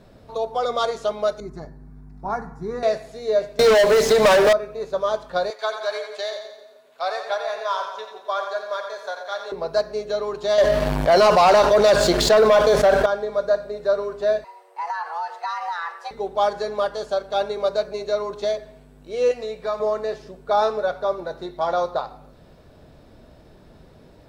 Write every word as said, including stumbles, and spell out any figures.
તો પણ મારી સંમતિ છે, પણ જે એસસી એસટી ઓબીસી માઇનોરિટી સમાજ ખરેખર ગરીબ છે, ખરેખર એને આર્થિક ઉપાર્જન માટે સરકારની મદદની જરૂર છે, એના બાળકોના શિક્ષણ માટે સરકારની મદદની જરૂર છે, એના રોજગારના આર્થિક ઉપાર્જન માટે સરકારની મદદની જરૂર છે, એ નિગમોને શું કામ રકમ નથી ફાળવતા?